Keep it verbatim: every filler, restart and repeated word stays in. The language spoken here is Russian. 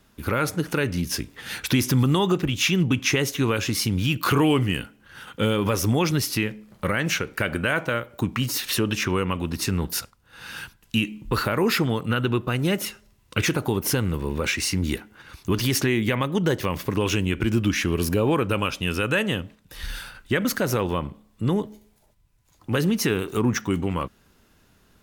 прекрасных традиций, что есть много причин быть частью вашей семьи, кроме э, возможности раньше когда-то купить все, до чего я могу дотянуться. И по-хорошему надо бы понять, а что такого ценного в вашей семье? Вот если я могу дать вам в продолжение предыдущего разговора домашнее задание, я бы сказал вам, ну, возьмите ручку и бумагу.